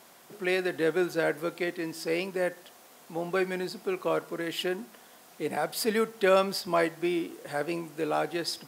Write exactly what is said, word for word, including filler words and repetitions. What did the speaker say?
Play the devil's advocate in saying that Mumbai Municipal Corporation in absolute terms might be having the largest